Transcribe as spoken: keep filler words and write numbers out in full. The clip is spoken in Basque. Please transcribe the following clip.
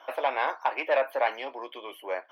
Azalana argitaratzeraino burutu duzue.